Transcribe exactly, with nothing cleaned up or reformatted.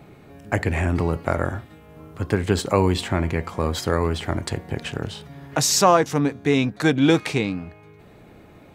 I could handle it better. But they're just always trying to get close. They're always trying to take pictures. Aside from it being good looking,